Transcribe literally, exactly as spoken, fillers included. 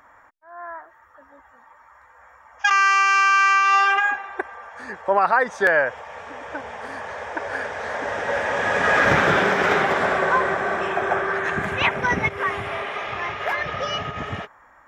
Pomachajcie!